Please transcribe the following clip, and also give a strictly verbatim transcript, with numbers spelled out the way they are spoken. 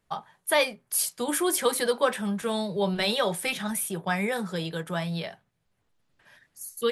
在读书求学的过程中，我没有非常喜欢任何一个专业。